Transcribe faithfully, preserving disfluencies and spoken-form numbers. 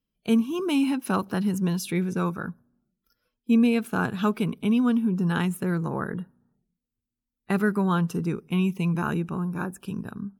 And he may have felt that his ministry was over. He may have thought, how can anyone who denies their Lord ever go on to do anything valuable in God's kingdom?